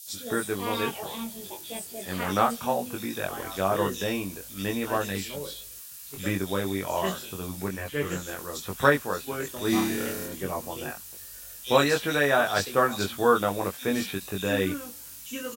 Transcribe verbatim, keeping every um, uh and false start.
the spirit that was on Israel. And we're not called to be that way. God ordained many of our nations to be the way we are so that we wouldn't have to go down that road. So pray for us today. Please uh, get off on that. Well, yesterday I, I started this word, and I want to finish it today.